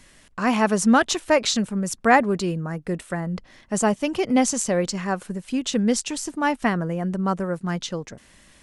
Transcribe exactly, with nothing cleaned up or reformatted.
I have as much affection for Miss Bradwardine, my good friend, as I think it necessary to have for the future mistress of my family and the mother of my children.